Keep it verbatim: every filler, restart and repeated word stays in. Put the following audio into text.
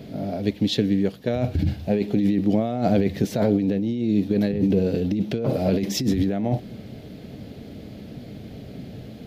euh, avec Michel Viviorca, avec Olivier Bourin, avec Sarah Guindani, Gwennaline Lippe, Alexis évidemment.